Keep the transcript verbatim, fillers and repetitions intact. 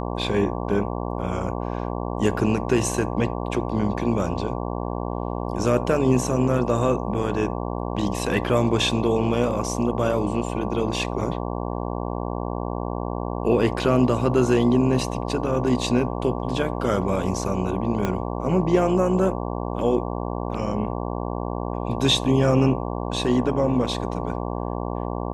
şeyde e, yakınlıkta hissetmek çok mümkün bence. Zaten insanlar daha böyle bilgisayar ekran başında olmaya aslında bayağı uzun süredir alışıklar. O ekran daha da zenginleştikçe daha da içine toplayacak galiba insanları, bilmiyorum. Ama bir yandan da o em, dış dünyanın şeyi de bambaşka tabii.